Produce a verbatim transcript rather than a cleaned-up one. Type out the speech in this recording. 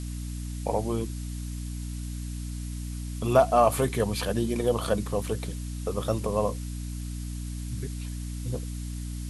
موجود. لا افريقيا مش خليج، اللي جاب الخليج في افريقيا. انت دخلت غلط.